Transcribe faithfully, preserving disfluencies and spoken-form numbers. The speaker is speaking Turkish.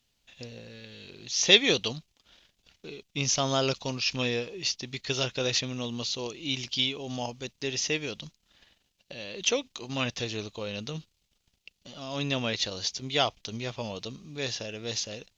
Ee, seviyordum. Ee, insanlarla konuşmayı, işte bir kız arkadaşımın olması, o ilgiyi, o muhabbetleri seviyordum. Ee, çok manitacılık oynadım. Ee, Oynamaya çalıştım, yaptım, yapamadım vesaire vesaire.